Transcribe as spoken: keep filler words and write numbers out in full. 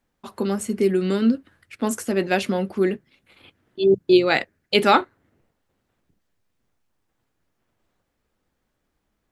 voir comment c'était le monde. Je pense que ça va être vachement cool. Et, et ouais. Et toi?